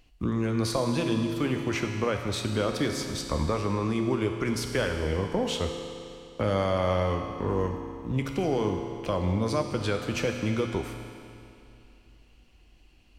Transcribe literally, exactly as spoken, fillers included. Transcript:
на самом деле никто не хочет брать на себя ответственность, там, даже на наиболее принципиальные вопросы. Никто там на Западе отвечать не готов.